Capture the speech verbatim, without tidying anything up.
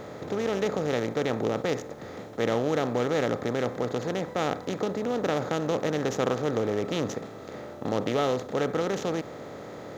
Estuvieron lejos de la victoria en Budapest, pero auguran volver a los primeros puestos en Spa y continúan trabajando en el desarrollo del doble de quince, motivados por el progreso